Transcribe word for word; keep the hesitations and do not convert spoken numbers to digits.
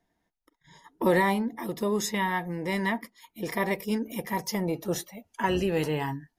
Orain, autobusean denak elkarrekin ekartzen dituzte, aldi berean.